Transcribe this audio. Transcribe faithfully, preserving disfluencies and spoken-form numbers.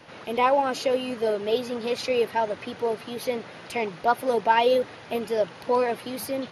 and I want to show you the amazing history of how the people of Houston turned Buffalo Bayou into the Port of Houston.